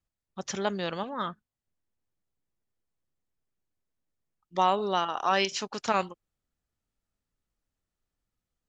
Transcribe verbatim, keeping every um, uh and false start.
Hatırlamıyorum ama. Valla ay çok utandım.